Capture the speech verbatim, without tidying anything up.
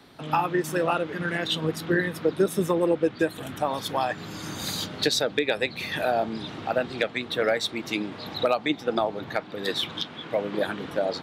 Obviously a lot of international experience, but this is a little bit different. Tell us why. Just so big, I think. Um, I don't think I've been to a race meeting. Well, I've been to the Melbourne Cup, where there's probably a hundred thousand.